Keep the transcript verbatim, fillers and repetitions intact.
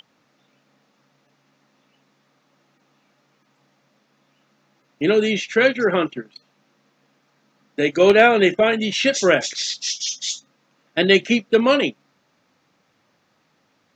You know, these treasure hunters, they go down, they find these shipwrecks, and they keep the money.